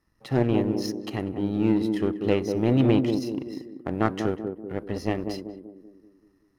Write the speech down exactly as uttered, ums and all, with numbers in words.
Quaternions can be used to replace many matrices, but not to represent